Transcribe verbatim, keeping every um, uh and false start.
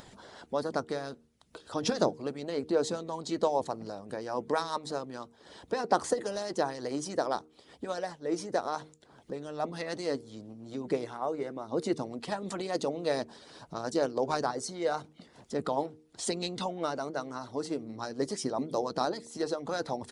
莫扎特嘅 concerto 裏邊咧，亦都有相當之多嘅份量嘅，有 Brahms 咁樣。比較特色嘅咧就係李斯特啦，因為咧李斯特啊，令我諗起一啲嘅炫耀技巧嘢嘛，好似同 Kempf 呢一種嘅啊，即係老派大師啊，即係講聲音通啊等等啊，好似唔係你即時諗到啊，但係咧事實上佢係同